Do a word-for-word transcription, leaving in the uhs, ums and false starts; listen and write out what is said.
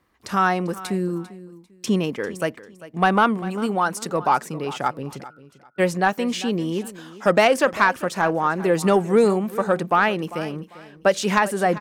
time with two teenagers. Like, my mom really wants to go Boxing Day shopping today. There's nothing she needs. Her bags are packed for Taiwan. There's no room for her to buy anything. But she has this idea